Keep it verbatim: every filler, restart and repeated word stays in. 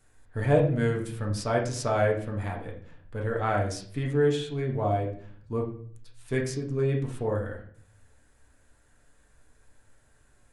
Her head moved from side to side from habit, but her eyes, feverishly wide, looked fixedly before her.